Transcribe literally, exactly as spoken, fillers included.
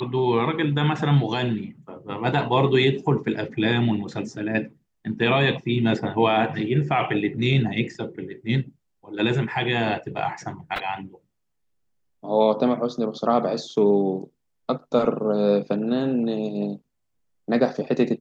برضو الراجل ده مثلا مغني، ف- فبدأ برضو يدخل في الافلام والمسلسلات. انت ايه رأيك فيه مثلا؟ هو ينفع في الاتنين؟ هيكسب في الاتنين ولا لازم حاجة تبقى احسن من حاجة عنده؟ هو تامر حسني بصراحة بحسه أكتر آه، فنان آه، نجح في حتة